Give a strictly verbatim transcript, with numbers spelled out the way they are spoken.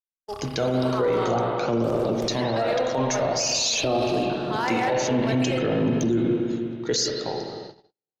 The dull grey-black colour of tannerite contrasts sharply with the often intergrown blue chrysocolla.